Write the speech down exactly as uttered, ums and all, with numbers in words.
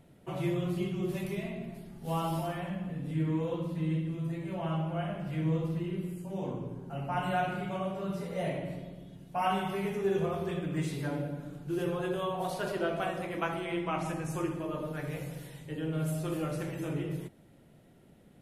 Zero three two থেকে one point zero three two থেকে one point zero three four. আর পানির আপেক্ষিক ঘনত্ব হচ্ছে এক। পানির থেকে দুধের ঘনত্ব একটু বেশি, কারণ দুধের মধ্যে তো অষ্টাশি ভাগ পানি থেকে বাকি পার্সেন্টেজ সলিড পদার্থ থাকে, এই জন্য সলিড আর সেমি সলিড।